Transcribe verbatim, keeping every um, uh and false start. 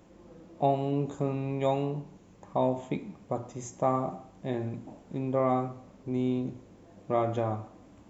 Ong Keng Yong Taufik Batisah and Indranee Rajah